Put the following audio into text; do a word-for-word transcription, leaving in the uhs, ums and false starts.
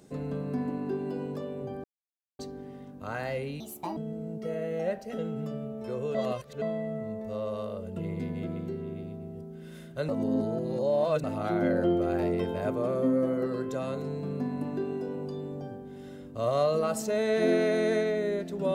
I spent it in good company, and all the harm I've ever done, alas, it was